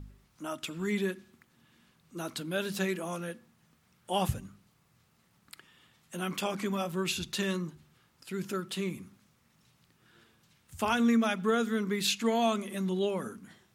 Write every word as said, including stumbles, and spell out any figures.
not to read it, not to meditate on it often. And I'm talking about verses ten through thirteen. Finally, my brethren, be strong in the Lord